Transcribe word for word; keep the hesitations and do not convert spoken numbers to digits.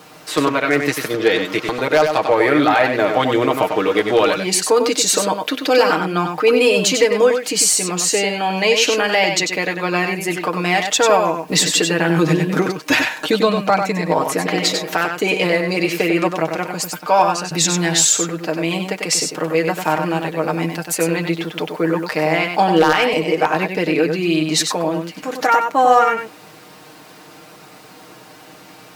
sono veramente stringenti, quando in realtà poi online ognuno fa quello che vuole. Gli sconti ci sono tutto l'anno, quindi incide moltissimo. Se non esce una legge che regolarizzi il commercio, ne succederanno delle brutte. Chiudono tanti negozi anche lì. Infatti eh, mi riferivo proprio a questa cosa. Bisogna assolutamente che si provveda a fare una regolamentazione di tutto quello che è online e dei vari periodi di sconti. Purtroppo